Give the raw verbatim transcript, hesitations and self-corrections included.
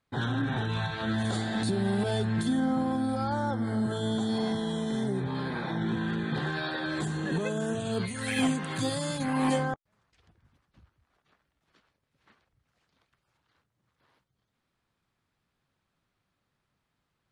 To make you love me, but everything